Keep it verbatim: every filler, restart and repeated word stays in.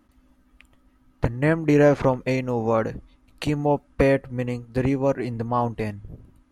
The name derived from Ainu word "Kimo Pet" meaning "the river in the mountain".